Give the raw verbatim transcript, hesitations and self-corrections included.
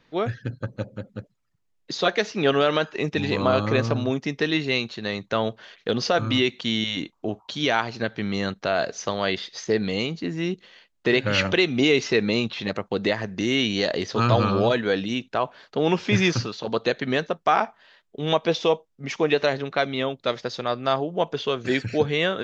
Ué? Só que assim, eu não era uma, inteligen- uma criança Mano. muito inteligente, né? Então, eu não sabia que o que arde na pimenta são as sementes e teria que É. espremer as sementes, né, pra poder arder e, e soltar um Aham. óleo ali e tal. Então, eu não fiz isso, eu só botei a pimenta, pá. Uma pessoa me escondi atrás de um caminhão que estava estacionado na rua, uma pessoa veio correndo.